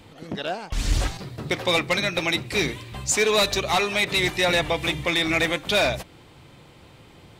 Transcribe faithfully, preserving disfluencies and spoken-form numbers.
பிற்பகல் பன்னிரண்டு மணிக்கு சிறுவாச்சூர் ஆல்மைட்டி வித்யாலயா பப்ளிக் பள்ளியில் நடைபெற்ற